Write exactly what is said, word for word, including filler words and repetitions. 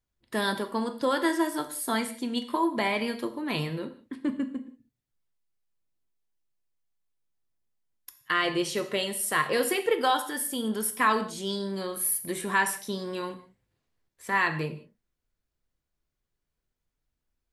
Tanto, eu como todas as opções que me couberem, eu tô comendo. Ai, deixa eu pensar. Eu sempre gosto assim dos caldinhos, do churrasquinho, sabe?